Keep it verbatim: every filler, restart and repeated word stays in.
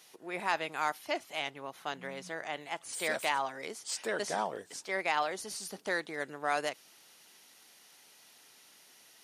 we're having our fifth annual fundraiser, and at Stair fifth. Galleries. Stair this Galleries. Is, Stair Galleries. This is the third year in a row that